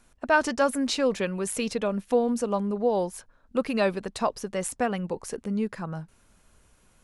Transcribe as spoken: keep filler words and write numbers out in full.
About a dozen children were seated on forms along the walls, looking over the tops of their spelling books at the newcomer.